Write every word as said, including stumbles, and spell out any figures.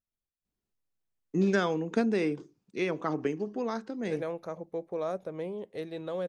Não, nunca andei. E é um carro bem popular Ele também. é um carro popular também, ele não é